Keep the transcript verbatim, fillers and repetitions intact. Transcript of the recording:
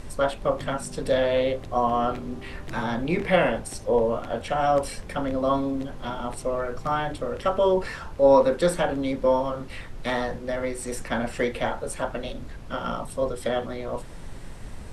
slash podcast today on uh, new parents or a child coming along uh, for a client or a couple, or they've just had a newborn and there is this kind of freak out that's happening uh, for the family or